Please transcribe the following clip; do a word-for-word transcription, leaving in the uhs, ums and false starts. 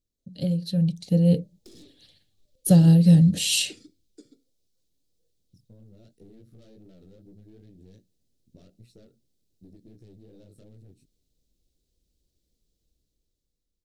Elektronikleri zarar görmüş. Sonra airfryer'larda bunu görünce bakmışlar, dedikleri tehlikeliler savaş açıyor.